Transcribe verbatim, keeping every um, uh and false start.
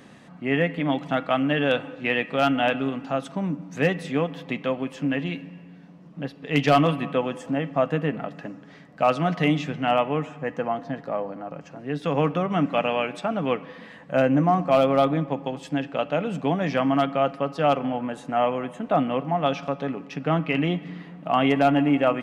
Երեք իմ օգնականները երեկոյան նայելու ընթացքում վեց-յոթ դիտողությունների, էջանոց դիտողությունների փաթեթ են արդեն կազմել, թե ինչ հնարավոր հետևանքներ կարող են առաջանալ։ Ես հորդորում եմ կառավարությանը, որ նման կարևորագույն փոփոխություններ կատարելուց գոնե ժամանակահատվածի առումով մեզ հնարավորություն տան նորմալ աշխատելու, չգանք էլի անելանելի իրավիճակի